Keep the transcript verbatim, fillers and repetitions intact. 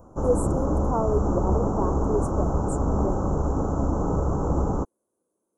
The esteemed colleague waddled back to his friends, grinning.